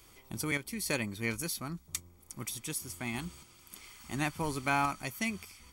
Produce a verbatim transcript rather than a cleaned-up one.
And so we have two settings. We have this one, which is just the fan, and that pulls about, I think,